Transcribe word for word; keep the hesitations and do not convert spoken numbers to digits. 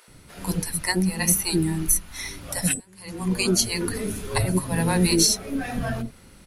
ngo Tuff Gang yarasenyutse, Tuff Gang harimo urwikekwe, ariko barababeshya.